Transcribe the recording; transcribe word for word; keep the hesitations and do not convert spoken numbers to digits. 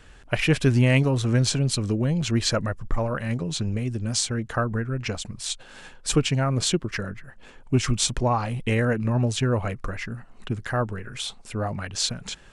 I shifted the angles of incidence of the wings, reset my propeller angles, and made the necessary carburetor adjustments, switching on the supercharger, which would supply air at normal zero height pressure to the carburetors throughout my descent.